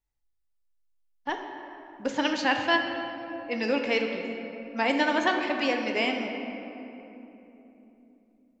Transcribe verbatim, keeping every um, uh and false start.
ها؟ بس انا مش عارفه ان دول كايروكيز، مع ان انا مثلا بحب يا الميدان.